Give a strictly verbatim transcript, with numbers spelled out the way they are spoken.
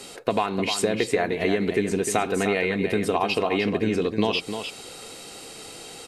طبعا مش ثابت، يعني ايام بتنزل الساعه تمانية، ايام بتنزل عشرة، ايام بتنزل اتناشر.